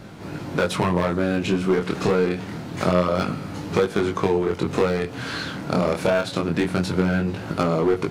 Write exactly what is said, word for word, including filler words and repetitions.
that's one of our advantages. We have to play uh, play physical. We have to play uh, fast on the defensive end. Uh, we have to